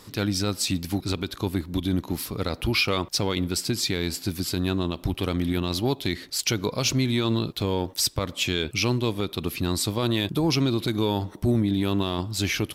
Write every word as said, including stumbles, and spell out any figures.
realizacji dwóch zabytkowych budynków ratusza. Cała inwestycja jest wyceniana na półtora miliona złotych, z czego aż milion to wsparcie rządowe, to dofinansowanie. Dołożymy do tego pół miliona ze środków